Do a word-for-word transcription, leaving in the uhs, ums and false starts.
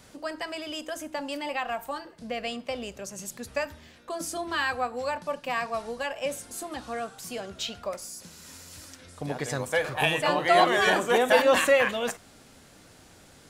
cincuenta mililitros y también el garrafón de veinte litros. Así es que usted consuma agua Gugar porque agua Gugar es su mejor opción, chicos. Como ya que se, sed. Como, Ay, como que ya me dio sed, ¿no? Es